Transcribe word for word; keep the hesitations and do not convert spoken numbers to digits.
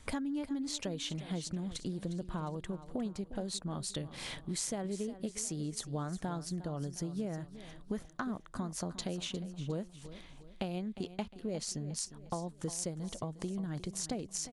Cumming administration has not even the power to appoint a postmaster whose salary exceeds one thousand dollars a year without consultation with and the acquiescence of the Senate of the United States.